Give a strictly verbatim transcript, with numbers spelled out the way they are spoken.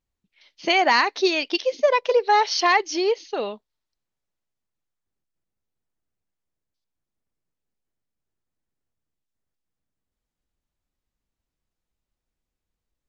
Será que, que que será que ele vai achar disso?